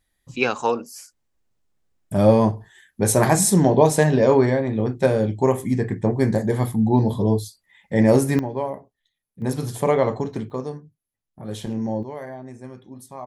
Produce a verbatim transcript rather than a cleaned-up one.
فيها خالص. اه، بس انا حاسس الموضوع سهل قوي، يعني لو انت الكرة في ايدك انت ممكن تحدفها في الجون وخلاص. يعني قصدي الموضوع، الناس بتتفرج على كرة القدم علشان الموضوع يعني زي ما تقول صعب